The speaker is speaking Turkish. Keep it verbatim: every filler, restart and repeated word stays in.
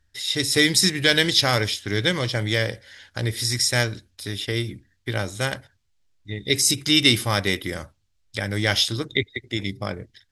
Şey, sevimsiz bir dönemi çağrıştırıyor değil mi hocam? Ya hani fiziksel şey biraz da e, eksikliği de ifade ediyor. Yani o yaşlılık eksikliği de ifade ediyor.